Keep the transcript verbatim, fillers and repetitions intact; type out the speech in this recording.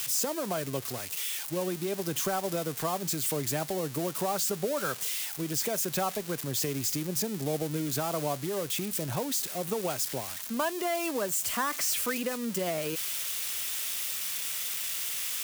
summer might look like. Will we be able to travel to other provinces, for example, or go across the border? We discuss the topic with Mercedes Stevenson, Global News Ottawa Bureau Chief and host of the West Block. Monday was Tax Freedom Day.